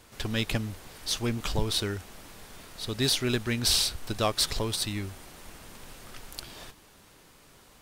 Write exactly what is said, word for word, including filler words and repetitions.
to make him swim closer. So this really brings the ducks close to you.